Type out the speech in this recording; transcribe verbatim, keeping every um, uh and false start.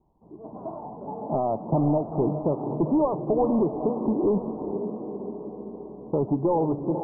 uh, come next week. So if you are forty to sixty-ish, so if you go over sixty,